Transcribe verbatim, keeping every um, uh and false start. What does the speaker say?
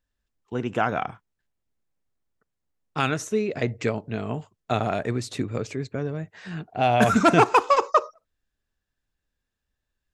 Lady Gaga? Honestly, I don't know. Uh, it was two posters, by the way. Uh,